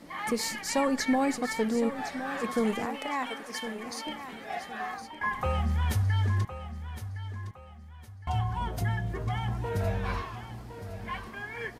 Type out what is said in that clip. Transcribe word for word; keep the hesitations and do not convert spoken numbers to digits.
Het is zoiets moois wat we doen. Ik wil niet uitdragen, dat is zo lief.